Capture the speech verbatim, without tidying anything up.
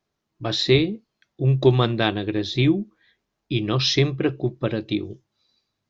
Va ser un comandant agressiu i no sempre cooperatiu.